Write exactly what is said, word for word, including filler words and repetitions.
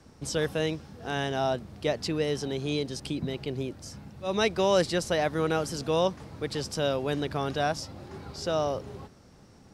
Surfing and uh, get two waves in a heat and just keep making heats. Well, my goal is just like everyone else's goal, which is to win the contest. So